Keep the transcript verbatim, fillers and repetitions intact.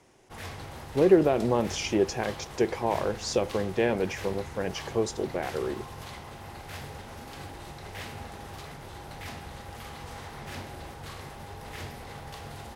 Later that month, she attacked Dakar, suffering damage from a French coastal battery.